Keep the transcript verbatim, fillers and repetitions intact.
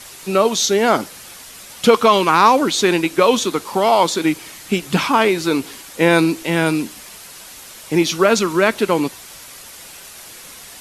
no sin, took on our sin, and he goes to the cross and he, he dies and, and, and, and he's resurrected on the